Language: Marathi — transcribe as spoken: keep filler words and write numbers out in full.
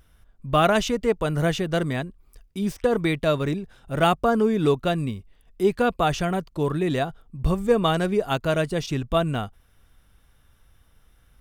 बाराशे ते पंधराशे दरम्यान, ईस्टर बेटावरील रापा नुई लोकांनी एका पाषाणात कोरलेल्या भव्य मानवी आकाराच्या शिल्पांना